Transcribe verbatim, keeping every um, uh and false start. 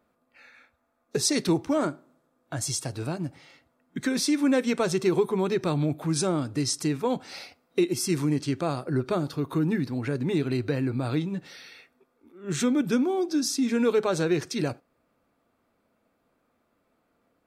« C'est au point, insista Devanne, que si vous n'aviez pas été recommandé par mon cousin d'Estévan, et si vous n'étiez pas le peintre connu dont j'admire les belles marines, je me demande si je n'aurais pas averti la